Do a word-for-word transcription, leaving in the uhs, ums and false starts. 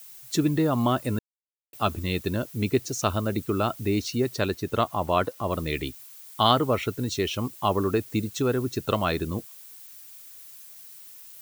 അച്ചുവിൻ്റെ അമ്മ എന്ന അഭിനയത്തിന് മികച്ച സഹനടിക്കുള്ള ദേശീയ ചലച്ചിത്ര അവാർഡ് അവർ നേടി. ആറ് വർഷത്തിന് ശേഷം അവളുടെ തിരിച്ചുവരവ് ചിത്രമായിരുന്നു